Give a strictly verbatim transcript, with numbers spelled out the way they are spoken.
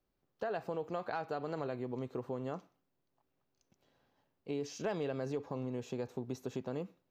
telefonoknak általában nem a legjobb a mikrofonja, és remélem ez jobb hangminőséget fog biztosítani.